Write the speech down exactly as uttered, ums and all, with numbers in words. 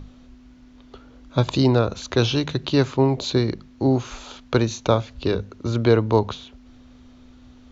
афина скажи какие функции у в приставке sberbox